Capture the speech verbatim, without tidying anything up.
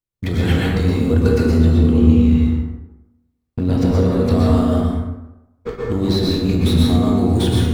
जो रहमत बरकत ज़रूरी है। अल्लाह तबारक व तआला मुस्लिम मुसलमानों को